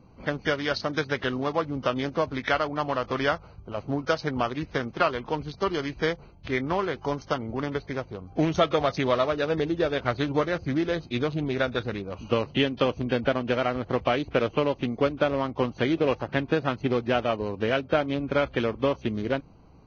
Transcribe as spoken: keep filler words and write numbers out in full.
quince días antes de que el nuevo ayuntamiento aplicara una moratoria de las multas en Madrid Central. El consistorio dice que no le consta ninguna investigación. Un salto masivo a la valla de Melilla deja seis guardias civiles y dos inmigrantes heridos. doscientos intentaron llegar a nuestro país, pero solo cincuenta lo han conseguido. Los agentes han sido ya dados de alta, mientras que los dos inmigrantes